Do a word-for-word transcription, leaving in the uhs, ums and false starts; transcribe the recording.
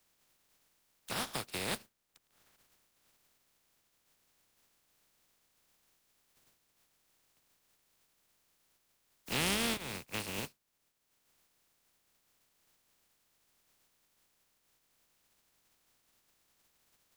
Ah, okay. Mm, mhm.